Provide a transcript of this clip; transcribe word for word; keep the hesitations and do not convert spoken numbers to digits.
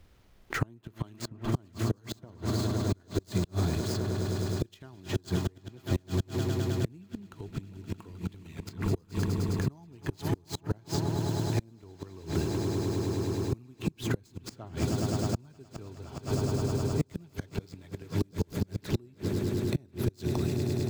trying to find some time for ourselves in our busy lives, the challenges of raising a family, and even coping with the growing demands at work can all make us feel stressed and overloaded. When we keep stress inside and let it build up, it can affect us negatively both mentally and physically.